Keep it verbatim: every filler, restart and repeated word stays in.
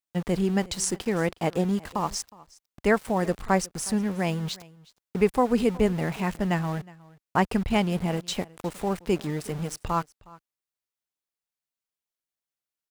that he meant to secure it at any cost. Therefore the price was soon arranged, and before we had been there half an hour, my companion had a check for four figures in his pocket.